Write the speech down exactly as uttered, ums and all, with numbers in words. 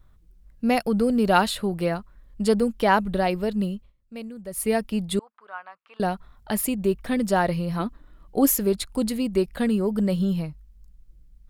ਮੈਂ ਉਦੋਂ ਨਿਰਾਸ਼ ਹੋ ਗਿਆ ਜਦੋਂ ਕੈਬ ਡਰਾਈਵਰ ਨੇ ਮੈਨੂੰ ਦੱਸਿਆ ਕਿ ਜੋ ਪੁਰਾਣਾ ਕਿਲ੍ਹਾ ਅਸੀਂ ਦੇਖਣ ਜਾ ਰਹੇ ਹਾਂ, ਉਸ ਵਿੱਚ ਕੁੱਝ ਵੀ ਦੇਖਣ ਯੋਗ ਨਹੀਂ ਹੈ।